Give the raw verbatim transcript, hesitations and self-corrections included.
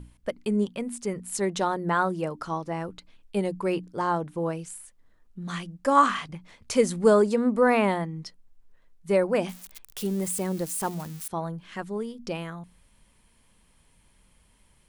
But in the instant Sir John Malyoe called out, in a great loud voice, "My God, 'tis William Brand!" Therewith came the sound of someone falling heavily down.